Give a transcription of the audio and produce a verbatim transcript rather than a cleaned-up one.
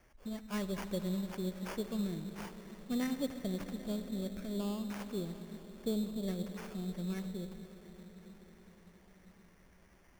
Here I was stood in the sea for several months. When I had finished, he gave me a prolonged stare. Then he laid his hand on my head.